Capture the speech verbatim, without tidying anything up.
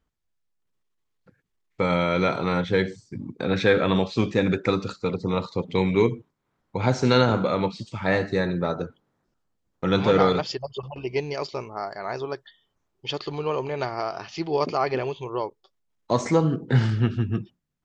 فلا انا شايف انا شايف انا مبسوط يعني بالثلاث اختيارات اللي انا اخترتهم دول، وحاسس ان انا هبقى مبسوط في حياتي يعني بعدها. ولا انت هو ايه انا عن رايك؟ نفسي لو ظهر لي جني اصلا ه... يعني عايز اقول لك مش هطلب منه ولا امنيه، انا ه- هسيبه واطلع اجري اموت من الرعب. اصلا